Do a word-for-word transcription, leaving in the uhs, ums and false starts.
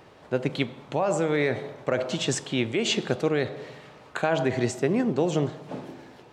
Да, такие базовые практические вещи, которые каждый христианин должен